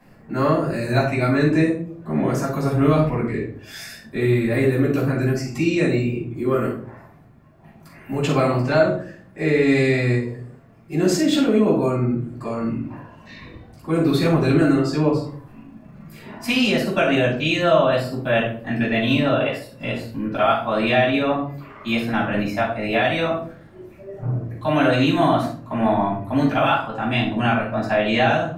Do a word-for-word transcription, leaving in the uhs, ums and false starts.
¿no? Eh, drásticamente, como esas cosas nuevas, porque eh, hay elementos que antes no existían y, y bueno, mucho para mostrar. Eh, y no sé, yo lo vivo con, con, con entusiasmo tremendo, no sé vos. Sí, es súper divertido, es súper entretenido, es, es un trabajo diario y es un aprendizaje diario. ¿Cómo lo vivimos? Como, como un trabajo también, como una responsabilidad.